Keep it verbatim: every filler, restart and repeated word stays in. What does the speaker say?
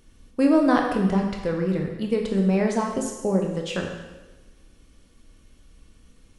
We will not conduct the reader either to the mayor's office or to the church.